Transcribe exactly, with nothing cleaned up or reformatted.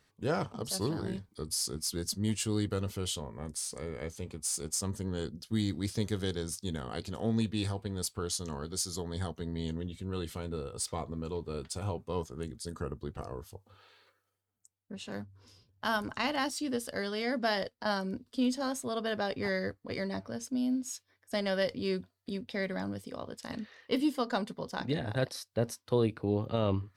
Yeah, absolutely. Definitely. It's it's it's mutually beneficial, and that's I, I think it's it's something that we we think of it as, you know, I can only be helping this person, or this is only helping me, and when you can really find a, a spot in the middle to to help both, I think it's incredibly powerful. For sure. Um, I had asked you this earlier, but um, can you tell us a little bit about your what your necklace means? Because I know that you you carry it around with you all the time. If you feel comfortable talking Yeah, about it. that's that's totally cool. Um,